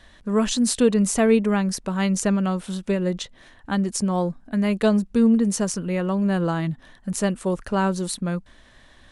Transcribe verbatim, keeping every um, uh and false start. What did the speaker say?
The Russians stood in serried ranks behind Semenov's village and its knoll, and their guns boomed incessantly along their line and sent forth clouds of smoke.